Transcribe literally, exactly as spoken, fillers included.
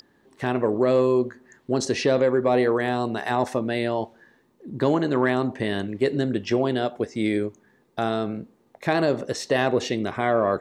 kind of a rogue, wants to shove everybody around, the alpha male, going in the round pen, getting them to join up with you, um, kind of establishing the hierarchy.